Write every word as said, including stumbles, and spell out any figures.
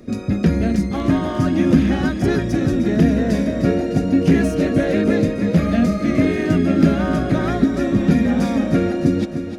That's all you have to do, yeah. Kiss me, baby, and feel the love come through now.